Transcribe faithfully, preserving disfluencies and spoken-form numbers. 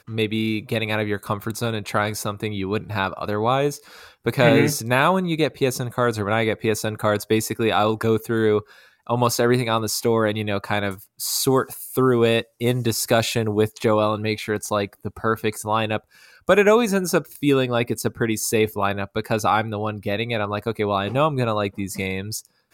maybe getting out of your comfort zone and trying something you wouldn't have otherwise. Because mm-hmm. now when you get P S N cards, or when I get P S N cards, basically I'll go through almost everything on the store and, you know, kind of sort through it in discussion with Joel and make sure it's like the perfect lineup. But it always ends up feeling like it's a pretty safe lineup because I'm the one getting it. I'm like, okay, well, I know I'm going to like these games.